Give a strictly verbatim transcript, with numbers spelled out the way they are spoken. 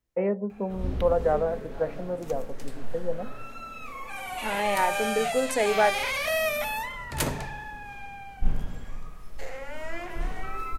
ये तो तुम थोड़ा ज़्यादा डिप्रेशन में भी जा सकती थी, सही है ना? हाँ यार तुम बिल्कुल सही बात